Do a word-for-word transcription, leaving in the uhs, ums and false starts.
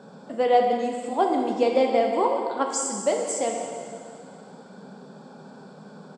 Abraben yeffɣen mgal adabu ɣef ssebba n tsertit.